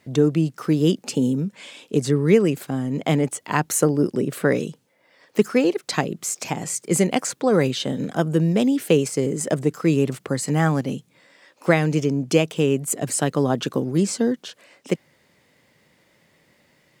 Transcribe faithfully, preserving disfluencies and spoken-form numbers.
Adobe Create Team. It's really fun, and it's absolutely free. The Creative Types test is an exploration of the many faces of the creative personality, grounded in decades of psychological research. The